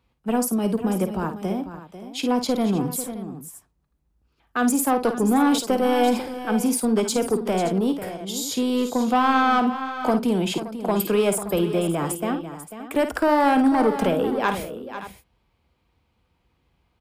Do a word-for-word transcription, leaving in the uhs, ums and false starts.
Vreau să mai duc mai departe și la ce renunț. Am zis autocunoaștere, am zis un de ce puternic și cumva continui și construiesc pe ideile astea. Cred că numărul trei ar fi